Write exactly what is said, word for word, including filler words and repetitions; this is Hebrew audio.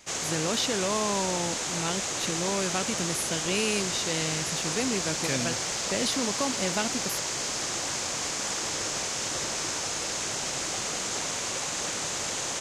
זה לא שלא אמרת, שלא העברתי את המסרים שחשובים לי והכל, כן. אבל באיזשהו מקום העברתי את